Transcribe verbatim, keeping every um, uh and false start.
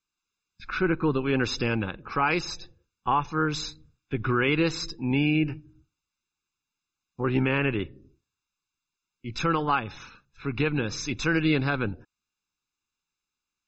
It's critical that we understand that. Christ offers the greatest need for humanity. Eternal life, forgiveness, eternity in heaven.